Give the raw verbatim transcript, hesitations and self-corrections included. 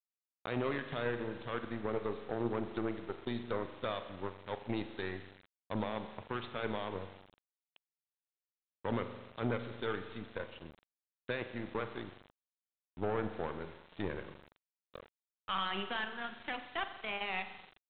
I know you're tired and it's hard to be one of those only ones doing it, but please don't stop. You will help me save a mom, a first-time mama, from an unnecessary C-section. Thank you. Blessings. Lauren Foreman, C N N. Aw, oh, you got a little choked up there.